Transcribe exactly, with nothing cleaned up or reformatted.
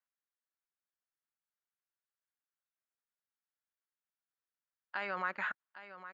أيوه معاكِ حق. أيوه معاكِ